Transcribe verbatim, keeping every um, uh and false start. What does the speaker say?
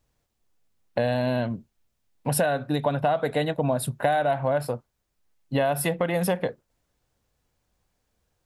Eh, o sea, de cuando estaba pequeño, como de sus caras o eso. Ya sí experiencias que,